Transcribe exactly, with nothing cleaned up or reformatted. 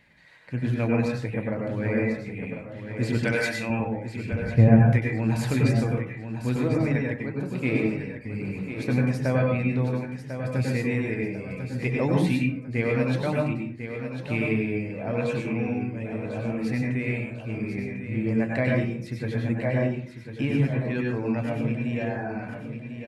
Creo que es una buena estrategia para poder disfrutar, si no, quedarte con una sola historia. Pues bueno, mira, te cuento que justamente estaba viendo esta serie de, de O C, de Orange County, que habla sobre un adolescente que vive en la calle, situación de calle, y es recogido por una familia